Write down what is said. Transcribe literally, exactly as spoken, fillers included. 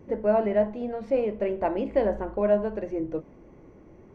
te puede valer a ti, no sé, treinta mil, te la están cobrando a trescientos.